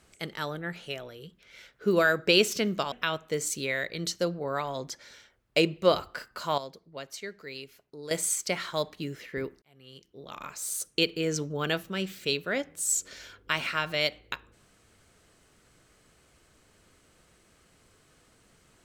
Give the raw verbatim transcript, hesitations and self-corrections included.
and Eleanor Haley, who are based in Baltimore, out this year into the world a book called What's Your Grief? Lists to help you through any loss. It is one of my favorites. I have it